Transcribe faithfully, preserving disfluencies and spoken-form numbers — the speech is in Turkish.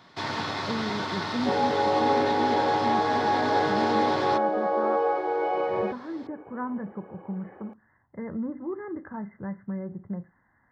Daha önce Kur'an da çok okumuştum. Mecburen bir karşılaşmaya gitmek